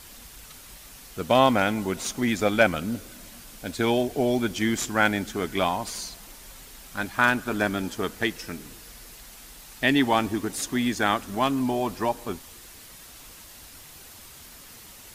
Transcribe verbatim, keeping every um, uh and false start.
The barman would squeeze a lemon until all the juice ran into a glass and hand the lemon to a patron. Anyone who could squeeze out one more drop of